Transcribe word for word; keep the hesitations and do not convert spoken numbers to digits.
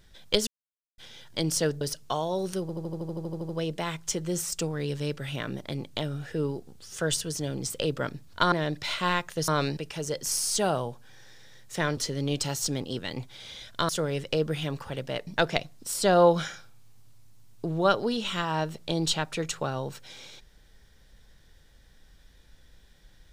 Israel. And so it was all the way back to this story of Abraham, and uh, who first was known as Abram. I'm going to unpack this um, because it's so found to the New Testament even. Um, story of Abraham quite a bit. Okay, so what we have in chapter twelve